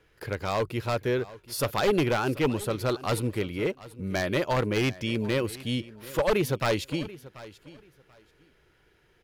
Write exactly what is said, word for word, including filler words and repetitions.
رکھرکھاؤ کی خاطر صفائی نگران کے مسلسل عزم کے لیے میں نے اور میری ٹیم نے اس کی فوری ستائش کی۔